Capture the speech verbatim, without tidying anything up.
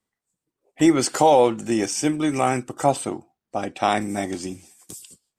He was called "the Assembly Line Picasso" by "Time" magazine.